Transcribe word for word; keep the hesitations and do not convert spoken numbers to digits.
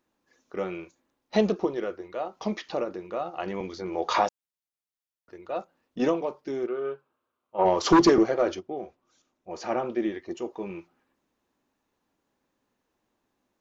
그런 핸드폰이라든가 컴퓨터라든가 아니면 무슨 뭐 가사라든가 이런 것들을 어, 소재로 해가지고 어, 사람들이 이렇게 조금